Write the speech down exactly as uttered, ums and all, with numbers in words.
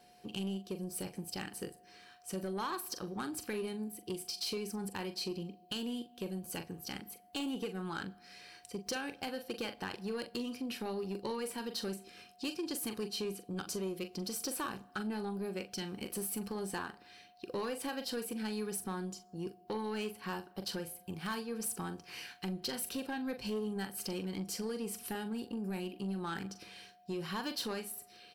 in any given circumstances. So the last of one's freedoms is to choose one's attitude in any given circumstance, any given one. So don't ever forget that. You are in control. You always have a choice. You can just simply choose not to be a victim. Just decide, I'm no longer a victim. It's as simple as that. You always have a choice in how you respond. You always have a choice in how you respond. And just keep on repeating that statement until it is firmly ingrained in your mind. You have a choice.